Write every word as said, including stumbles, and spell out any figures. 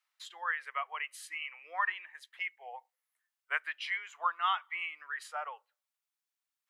stories about what he'd seen, warning his people that the Jews were not being resettled.